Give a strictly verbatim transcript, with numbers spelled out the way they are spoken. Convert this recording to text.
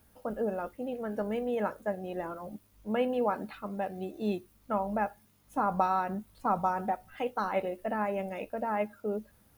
คนอื่นแล้วพี่นิกมันจะไม่มีหลังจากนี้แล้วน้องไม่มีวันทำแบบนี้อีกน้องแบบสาบานสาบานแบบให้ตายเลยก็ได้ยังไงก็ได้คือ